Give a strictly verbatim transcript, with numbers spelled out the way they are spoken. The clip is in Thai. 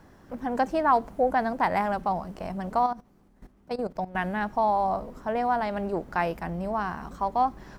มันก็ที่เราพูดกันตั้งแต่แรกแล้วเปล่าแกมันก็ไปอยู่ตรงนั้นนะพอเขาเรียกว่าอะไรมันอยู่ไกลกันนี่ว่าเขาก็